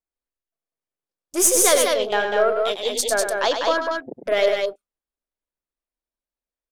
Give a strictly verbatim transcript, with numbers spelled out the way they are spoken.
This is how you can download and install iPod Drive